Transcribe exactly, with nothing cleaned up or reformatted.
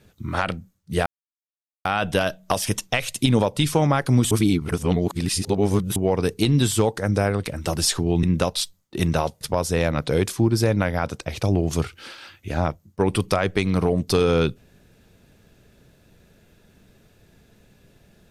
Maar ja, de, als je het echt innovatief wou maken, moest er worden in de zok en dergelijke. En dat is gewoon in dat, in dat wat zij aan het uitvoeren zijn. Dan gaat het echt al over ja, prototyping rond de...